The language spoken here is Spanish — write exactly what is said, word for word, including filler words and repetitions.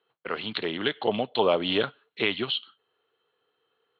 Pero es increíble cómo todavía ellos